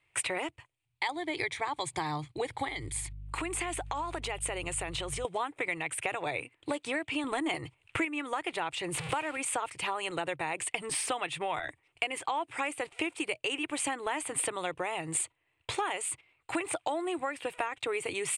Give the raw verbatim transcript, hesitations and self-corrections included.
trip? Elevate your travel style with Quince. Quince has all the jet-setting essentials you'll want for your next getaway, like European linen, premium luggage options, buttery soft Italian leather bags, and so much more. And is all priced at fifty to eighty percent less than similar brands. Plus, Quince only works with factories that use